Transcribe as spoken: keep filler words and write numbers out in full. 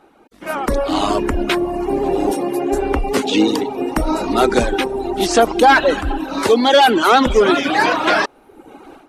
आप जी मगर ये सब क्या है? तो मेरा नाम क्यों नहीं?